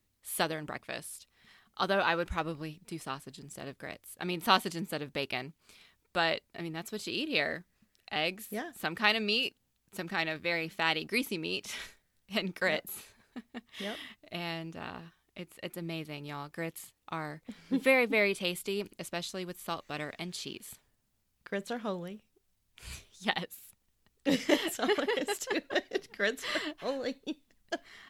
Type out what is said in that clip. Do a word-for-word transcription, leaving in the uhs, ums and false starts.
Southern breakfast. Although I would probably do sausage instead of grits. I mean, sausage instead of bacon. But, I mean, that's what you eat here. Eggs, yeah. Some kind of meat, some kind of very fatty, greasy meat, and grits. Yep. yep. And uh, it's it's amazing, y'all. Grits are very, very tasty, especially with salt, butter, and cheese. Grits are holy. Yes. That's all there is to it. Grits are holy.